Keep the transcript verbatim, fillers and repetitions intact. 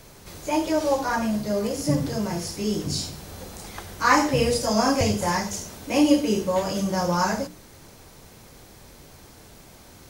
Thank you for coming to listen to my speech. I feel strongly that many people in the world